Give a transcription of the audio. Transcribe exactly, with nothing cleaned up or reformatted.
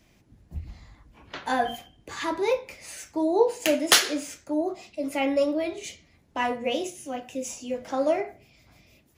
of public school. So this is school in sign language by race, like is your color.